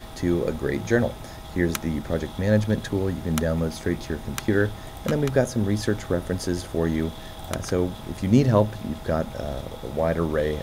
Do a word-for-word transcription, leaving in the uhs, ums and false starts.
to a great journal. Here's the project management tool you can download straight to your computer, and then we've got some research references for you. Uh, so if you need help, you've got uh, a wide array